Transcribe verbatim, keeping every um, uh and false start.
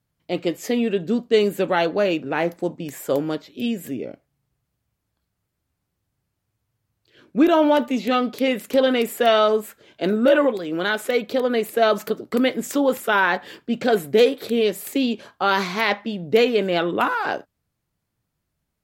and continue to do things the right way, life will be so much easier. We don't want these young kids killing themselves, and literally, when I say killing themselves, committing suicide because they can't see a happy day in their lives.